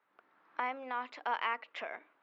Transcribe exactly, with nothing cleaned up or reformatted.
I'm not an actor.